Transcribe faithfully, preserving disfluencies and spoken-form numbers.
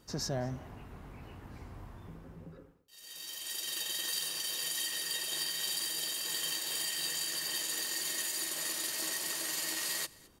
necessary.